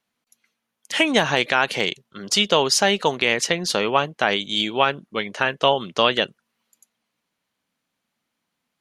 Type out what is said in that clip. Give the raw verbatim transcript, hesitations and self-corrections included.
聽日係假期，唔知道西貢嘅清水灣第二灣泳灘多唔多人？